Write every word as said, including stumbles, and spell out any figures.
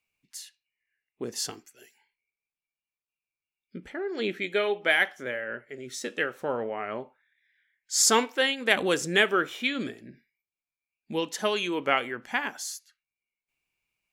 with something. Apparently, if you go back there and you sit there for a while, something that was never human will tell you about your past.